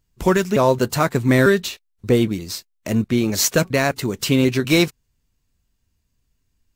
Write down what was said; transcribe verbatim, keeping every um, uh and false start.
Reportedly all the talk of marriage, babies, and being a stepdad to a teenager gave